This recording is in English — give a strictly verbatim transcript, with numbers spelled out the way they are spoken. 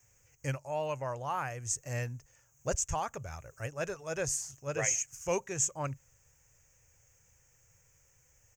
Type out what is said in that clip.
in all of our lives, and let's talk about it, right? Let it let us let right. us focus on